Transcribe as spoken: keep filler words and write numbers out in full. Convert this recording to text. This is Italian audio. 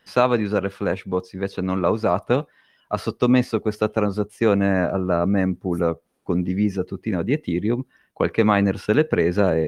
pensava di usare Flashbots, invece non l'ha usato, ha sottomesso questa transazione alla mempool condivisa a tutti i nodi Ethereum, qualche miner se l'è presa e